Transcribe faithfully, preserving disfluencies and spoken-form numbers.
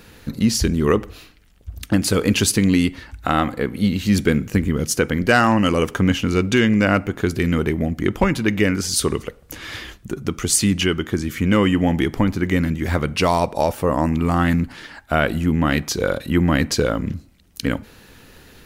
in Eastern Europe. And so interestingly, um, he's been thinking about stepping down. A lot of commissioners are doing that because they know they won't be appointed again. This is sort of like the, the procedure, because if you know you won't be appointed again and you have a job offer online, uh, you might, uh, you might, um, you know,